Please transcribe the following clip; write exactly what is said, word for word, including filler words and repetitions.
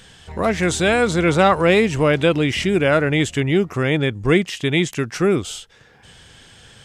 Russia says it is outraged by a deadly shootout in eastern Ukraine that breached an Easter truce.